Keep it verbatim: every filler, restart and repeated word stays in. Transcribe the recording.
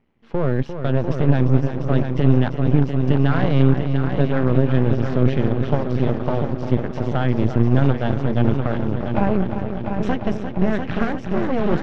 force, but at the same time he's like den he's denying that their religion is associated with cults, you know, cults, secret societies, and none of that is like any part of it. It's like this, they're constantly almost